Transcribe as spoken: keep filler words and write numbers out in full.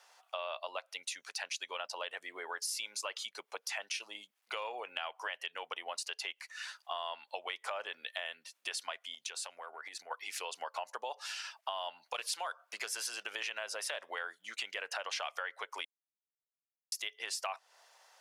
uh, electing to potentially go down to light heavyweight, where it seems like he could potentially go. And now, granted, nobody wants to take um, a weight cut, and, and this might be just somewhere where he's more he feels more comfortable. Um, but it's smart, because this is a division, as I said, where you can get a title shot very quickly. His stock